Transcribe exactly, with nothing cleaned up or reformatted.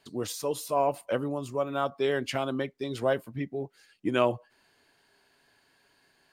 We're so soft. Everyone's running out there and trying to make things right for people. You know,